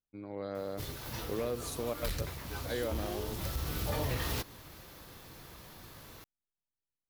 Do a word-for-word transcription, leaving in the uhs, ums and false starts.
و... والولد الصغير ده. ايوه انا